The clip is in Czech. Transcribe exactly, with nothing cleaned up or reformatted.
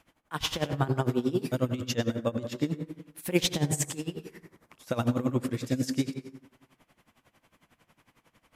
a Šermanových, rodiče mé babičky, Frištenských, celému rodu Frištenských,